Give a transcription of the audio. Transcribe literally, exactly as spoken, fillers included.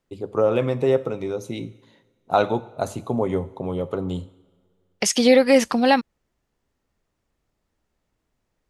Dije, probablemente haya aprendido así, algo así como yo, como yo aprendí. Es que yo creo que es como la